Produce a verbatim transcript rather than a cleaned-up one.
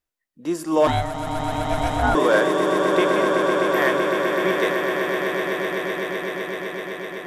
These laws were taken and beaten.